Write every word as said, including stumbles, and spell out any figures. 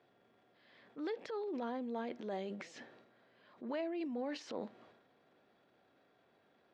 Little limelight legs, wary morsel,